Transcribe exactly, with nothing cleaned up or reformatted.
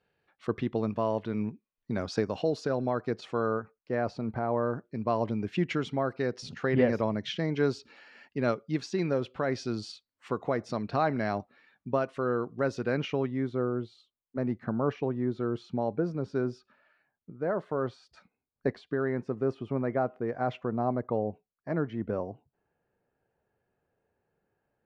for people involved in, you know, say the wholesale markets for gas and power, involved in the futures markets, trading yes. it on exchanges. You know, you've seen those prices for quite some time now, but for residential users, many commercial users, small businesses, their first experience of this was when they got the astronomical energy bill.